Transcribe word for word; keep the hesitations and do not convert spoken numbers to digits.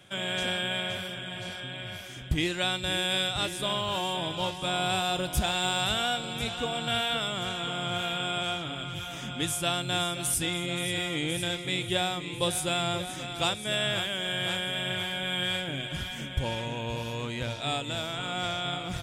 پیرن عزامو برتن میکنم، میزنم سینه میگم بازم غمه، پای علم